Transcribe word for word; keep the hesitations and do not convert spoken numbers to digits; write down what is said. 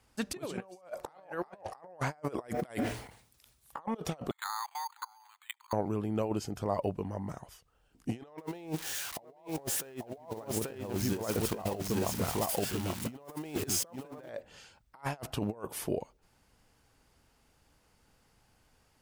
to do but it. You know what? I don't, I don't have it like, like, I'm the type of guy I walk around and people don't really notice until I open my mouth. You know what I mean? I walk on stage and people like, what the hell is this? Like, until I open my mouth. Until I open my mouth. You know what I mean? It's something that I have to work for.